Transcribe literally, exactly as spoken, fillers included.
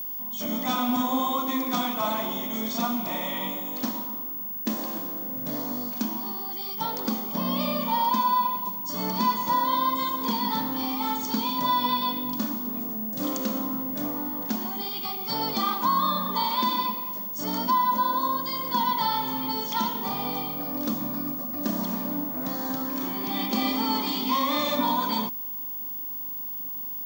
주가 모든 걸 다 이루셨네. 우리 걷는 길에 주의 사랑 늘 함께 하시네. 우리겐 두려움 없네. 주가 모든 걸 다 이루셨네. 그에게 우리의 모든